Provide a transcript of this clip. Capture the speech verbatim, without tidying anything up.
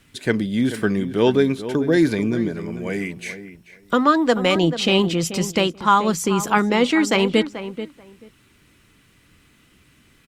can be used for new buildings to raising the minimum wage. Among the many changes to state policies are measures aimed at